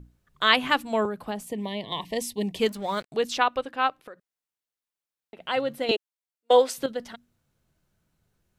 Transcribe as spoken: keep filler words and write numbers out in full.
I have more requests in my office when kids want with Shop with a Cop for, like, I would say most of the time